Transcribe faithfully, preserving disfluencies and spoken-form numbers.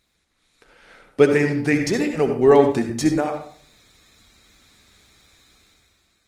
But they, they did it in a world that did not